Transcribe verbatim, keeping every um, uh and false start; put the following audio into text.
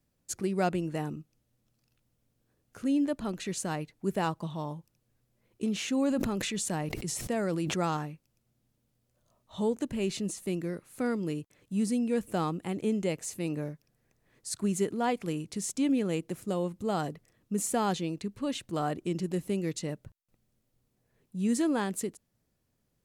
rubbing them. Clean the puncture site with alcohol. Ensure the puncture site is thoroughly dry. Hold the patient's finger firmly using your thumb and index finger. Squeeze it lightly to stimulate the flow of blood, massaging to push blood into the fingertip. Use a lancet